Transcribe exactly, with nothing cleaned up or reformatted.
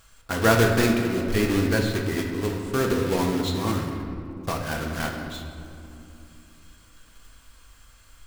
I rather think it will pay to investigate a little further along this line, thought Adam Adams.